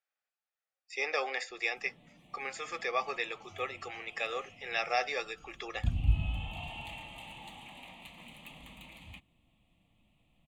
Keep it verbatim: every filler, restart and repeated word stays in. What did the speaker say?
Siendo aún estudiante, comenzó su trabajo de locutor y comunicador en la Radio Agricultura.